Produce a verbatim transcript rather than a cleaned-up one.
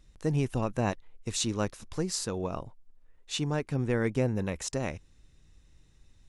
Then he thought that, if she liked the place so well, she might come there again the next day.